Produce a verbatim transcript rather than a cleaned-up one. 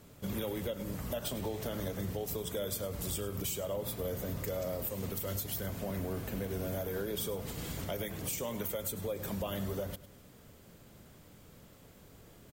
You know, we've got an excellent goaltending. I think both those guys have deserved the shutouts, but I think uh, from a defensive standpoint, we're committed in that area. So I think strong defensive play combined with that.